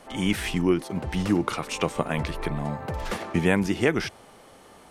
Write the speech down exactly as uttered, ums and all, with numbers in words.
E-Fuels und Biokraftstoffe eigentlich genau? Wie werden sie hergestellt?